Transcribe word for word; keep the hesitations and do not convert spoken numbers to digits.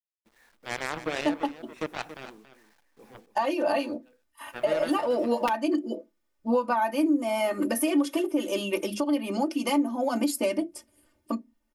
يعني عنده عيال بيشوف احفاده. ايوه ايوه. آه، فده لا مثلا و- مثلا وبعدين وبعدين آم، بس هي مشكله ال- ال- الشغل الريموتلي ده ان هو مش ثابت.